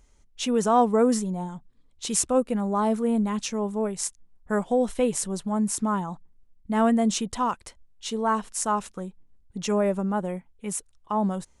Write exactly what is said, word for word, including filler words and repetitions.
She was all rosy now. She spoke in a lively and natural voice. Her whole face was one smile. Now and then she talked. She laughed softly. The joy of a mother is almost